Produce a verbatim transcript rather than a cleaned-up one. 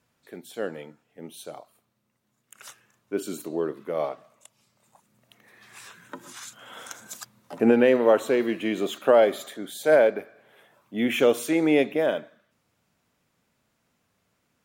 concerning himself. This is the word of God. In the name of our Savior Jesus Christ, who said, "You shall see me again,"